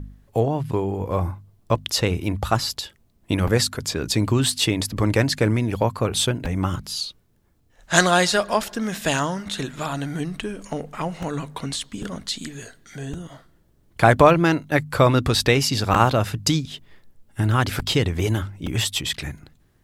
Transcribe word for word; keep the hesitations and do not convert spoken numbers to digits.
overvåge og optage en præst i Nordvestkvarteret til en gudstjeneste på en ganske almindelig rockhold søndag i marts. Han rejser ofte med færgen til Warnemünde og afholder konspirative møder. Kai Bollmann er kommet på Stasis radar, fordi han har de forkerte venner i Østtyskland.